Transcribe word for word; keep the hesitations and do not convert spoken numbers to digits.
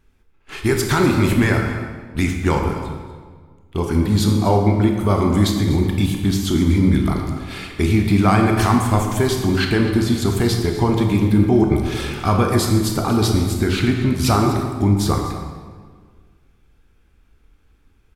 »Jetzt kann ich nicht mehr«, rief Bjorbert. Doch in diesem Augenblick waren Wisting und ich bis zu ihm hingelangt. Er hielt die Leine krampfhaft fest und stemmte sich so fest er konnte gegen den Boden. Aber es nützte alles nichts. Der Schlitten sank und sank.